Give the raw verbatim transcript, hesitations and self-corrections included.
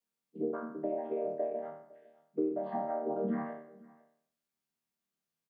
Vi behöver